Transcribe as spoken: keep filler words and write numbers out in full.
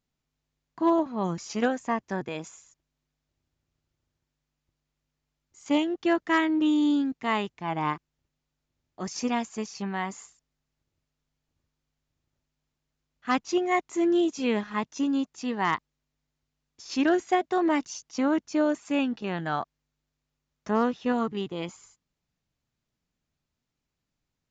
広報城里です。選挙管理委員会からお知らせします。はちがつにじゅうはちにちは、城里町町長選挙の投票日です。